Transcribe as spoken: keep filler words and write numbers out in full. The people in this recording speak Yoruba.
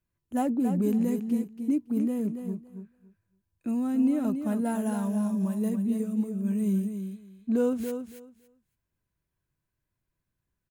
lágbègbè Lẹ́kì nípínlẹ̀ Èkó. Wọ́n ní ọ̀kan lára àwọn mọ̀lẹ́bí ọmọbìnrin yìí ló